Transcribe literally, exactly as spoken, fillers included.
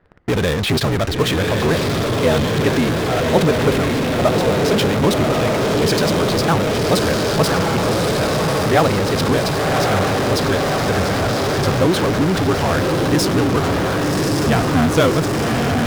the other day, and she was telling me about this book she read called Grit. And to get the uh, ultimate cliff note about this book, essentially, most people think a success works is talent plus grit plus talent equals success. The reality is, it's grit plus talent plus grit that brings success. So those who are willing to work hard, this will work for you. Yeah, uh, so let's